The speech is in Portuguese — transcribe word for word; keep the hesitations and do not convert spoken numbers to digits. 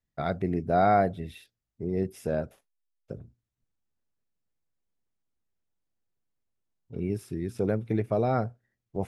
habilidades e etcétera. Isso, isso. Eu lembro que ele fala, ah, vou